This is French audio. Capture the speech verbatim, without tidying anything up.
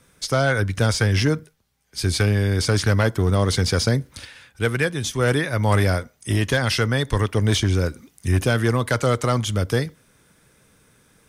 Esther, habitant Saint-Jude, c'est seize kilomètres au nord de Saint-Hyacinthe, revenait d'une soirée à Montréal et était en chemin pour retourner chez elle. Il était environ quatre heures trente du matin